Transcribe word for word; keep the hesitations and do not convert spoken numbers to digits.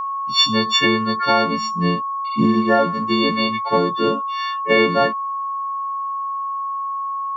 İçine çayını kahvesini iyi geldi bir yemeğini koydu. Beyler